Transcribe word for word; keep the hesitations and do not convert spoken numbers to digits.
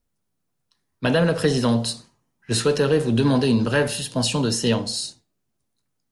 Madame la présidente, je souhaiterais vous demander une brève suspension de séance.